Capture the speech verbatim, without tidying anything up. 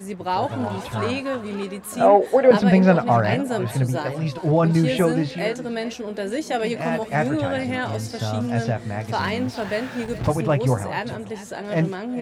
Sie brauchen wie Pflege, wie Medizin, oh, aber eben auch nicht einsam zu sein. Und hier sind ältere Menschen unter sich, aber hier kommen auch Jüngere her aus verschiedenen Vereinen, Verbänden. Hier gibt es ein großes ehrenamtliches Engagement.